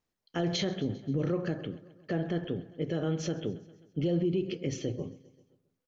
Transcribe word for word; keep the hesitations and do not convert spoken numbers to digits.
Altxatu, borrokatu, kantatu eta dantzatu, geldirik ez egon.